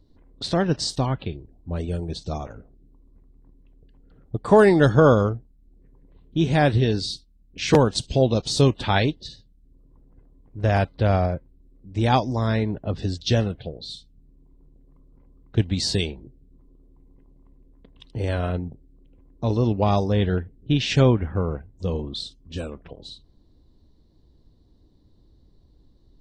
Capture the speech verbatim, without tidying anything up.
started stalking my youngest daughter. According to her, he had his shorts pulled up so tight that uh, the outline of his genitals could be seen. And a little while later, he showed her those genitals.